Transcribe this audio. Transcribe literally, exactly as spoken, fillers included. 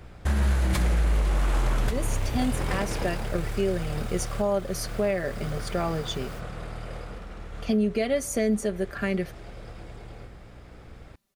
This tense aspect or feeling is called a square in astrology. Can you get a sense of the kind of